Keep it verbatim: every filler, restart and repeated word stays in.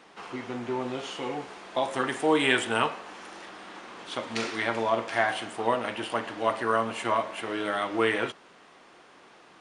We've been doing this so about thirty-four years now. Something that we have a lot of passion for, and I'd just like to walk you around the shop, show you our wares.